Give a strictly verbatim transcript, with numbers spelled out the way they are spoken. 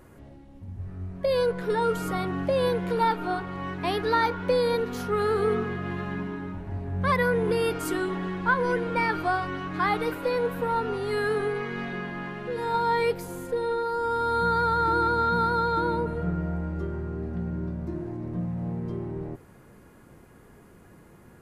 Being close and being clever ain't like being true. I don't need to, I will never hide a thing from you. Like some.